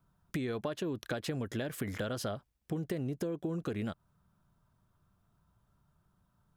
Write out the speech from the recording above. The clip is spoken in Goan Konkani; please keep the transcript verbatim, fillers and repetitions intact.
पियेवपाच्या उदकाचें म्हटल्यार फिल्टर आसा, पूण तें नितळ कोण करिना.